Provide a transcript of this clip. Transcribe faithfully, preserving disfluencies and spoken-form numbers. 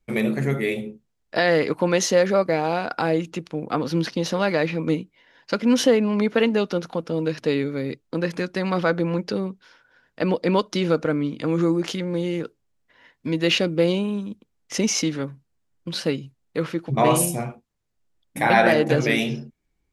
Também nunca joguei. É, eu comecei a jogar, aí, tipo, as musiquinhas são legais também. Só que não sei, não me prendeu tanto quanto Undertale, velho. Undertale tem uma vibe muito emo- emotiva pra mim. É um jogo que me, me deixa bem sensível. Não sei. Eu fico bem, Nossa, bem cara, eu bad às vezes. também.